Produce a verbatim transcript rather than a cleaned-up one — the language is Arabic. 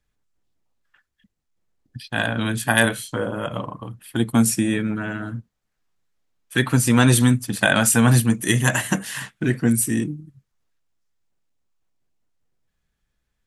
مش ع- مش عارف. فريكونسي فريكونسي مانجمنت، مش عارف بس مانجمنت ايه. لا. فريكونسي.